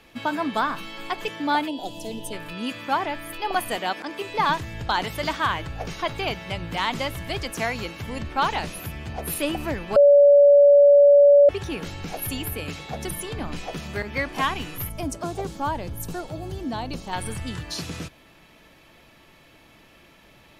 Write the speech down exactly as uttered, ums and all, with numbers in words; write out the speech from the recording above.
pangamba at tikman ng alternative meat products na masarap ang timpla para sa lahat. Hatid ng Nanda's Vegetarian Food Products. Savor what barbecue, sisig, tocino, burger patties, and other products for only ninety pesos each.